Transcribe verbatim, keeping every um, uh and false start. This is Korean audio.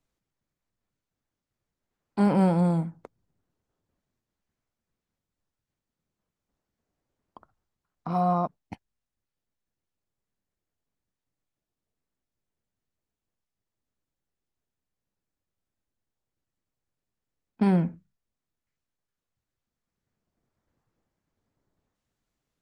응, 응, 응. 아, 응.